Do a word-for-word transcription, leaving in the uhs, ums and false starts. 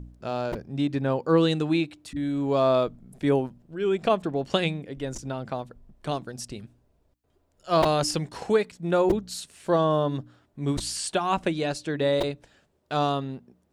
uh, need to know early in the week to uh, feel really comfortable playing against a non-conference team. Uh, some quick notes from Mustafa yesterday. Um,